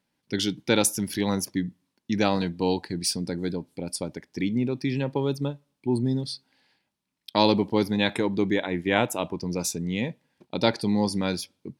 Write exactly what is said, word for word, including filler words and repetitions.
Takže teraz ten freelance by ideálne bol, keby som tak vedel pracovať tak tri dni do týždňa, povedzme, plus minus. Alebo povedzme nejaké obdobie aj viac a potom zase nie. A takto môcť mať